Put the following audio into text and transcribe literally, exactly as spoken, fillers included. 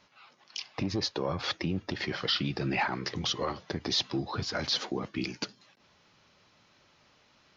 Dieses Dorf diente für verschiedene Handlungsorte des Buches als Vorbild.